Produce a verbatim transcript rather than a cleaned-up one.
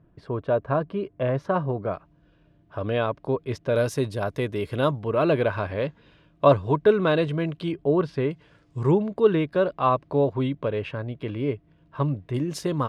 सोचा था कि ऐसा होगा। हमें आपको इस तरह से जाते देखना बुरा लग रहा है और होटल मैनेजमेंट की ओर से रूम को लेकर आपको हुई परेशानी के लिए हम दिल से